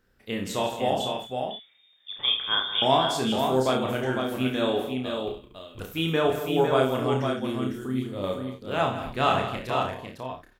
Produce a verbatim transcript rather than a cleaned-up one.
In softball, in softball, lots in the four by one hundred female, female, uh, the female four by one hundred free. Uh, oh my God, I can't talk. I can't talk.